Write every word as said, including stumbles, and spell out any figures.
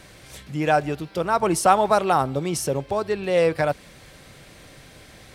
di Radio Tutto Napoli. Stavamo parlando, mister, un po' delle caratteristiche